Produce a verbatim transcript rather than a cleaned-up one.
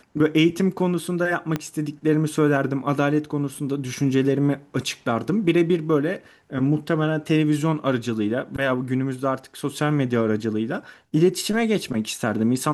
Böyle eğitim konusunda yapmak istediklerimi söylerdim. Adalet konusunda düşüncelerimi açıklardım. Birebir böyle e, muhtemelen televizyon aracılığıyla veya bu günümüzde artık sosyal medya aracılığıyla iletişime geçmek isterdim.